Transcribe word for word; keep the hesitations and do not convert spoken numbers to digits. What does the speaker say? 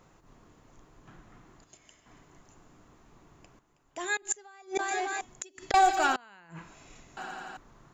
танцевальный трек тик тока